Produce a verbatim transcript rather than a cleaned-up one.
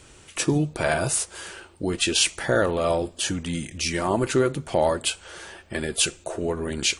toolpath, which is parallel to the geometry of the part, and it's a quarter inch